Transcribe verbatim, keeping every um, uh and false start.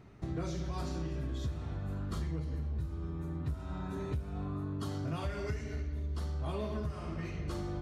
It doesn't cost anything to sing. Sing with me. And I awake, I look around me,